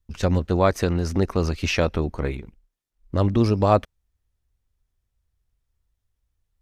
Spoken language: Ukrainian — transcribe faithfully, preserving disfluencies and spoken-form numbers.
ця мотивація не зникла захищати Україну. Нам дуже багато